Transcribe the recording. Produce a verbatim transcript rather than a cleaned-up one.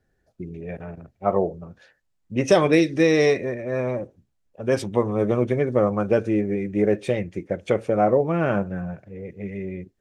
Sì, a a Roma. Diciamo, dei, de- eh, adesso poi mi è venuto in mente, però mangiati di, di recenti, carciofi alla romana e,